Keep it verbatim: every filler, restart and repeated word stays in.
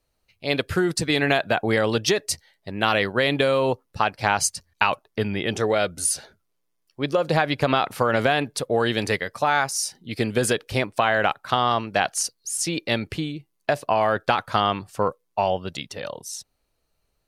and to prove to the internet that we are legit and not a rando podcast out in the interwebs. We'd love to have you come out for an event or even take a class. You can visit campfire dot com. That's C M P F R dot com for all the details.